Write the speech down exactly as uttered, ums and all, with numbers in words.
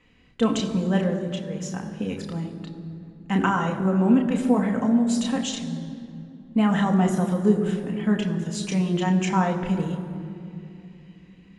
"Don't take me literally, Teresa," he explained. And I, who a moment before had almost touched him, now held myself aloof and heard him with a strange, untried pity.